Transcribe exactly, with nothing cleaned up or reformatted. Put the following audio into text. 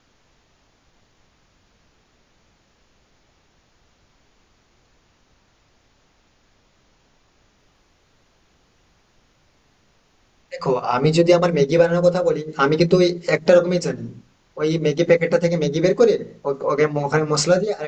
দেখো, আমি যদি আমার ম্যাগি বানানোর কথা বলি, আমি কিন্তু ওই একটা রকমই জানি। ওই ম্যাগি প্যাকেটটা থেকে ম্যাগি বের করে ও- ওকে ম- ওখানে মশলা দিয়ে আর